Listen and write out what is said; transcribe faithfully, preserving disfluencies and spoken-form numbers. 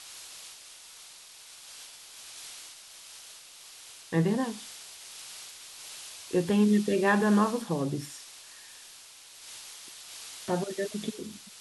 É verdade. Eu tenho me apegado a novos hobbies. Tava olhando aqui.